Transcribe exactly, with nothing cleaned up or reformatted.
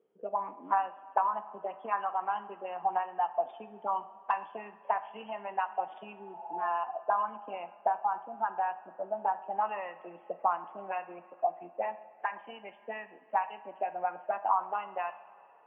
از زمان کودکی علاقه‌مند به هنر نقاشی بودم. همیشه تفریحم نقاشی بود. زمانی که در پانتون هم درس می‌خوندم، در کنار دروس پانتون و دروس کامپیوتر همیشه رشته تغییر می‌کردم و به صورت آنلاین درس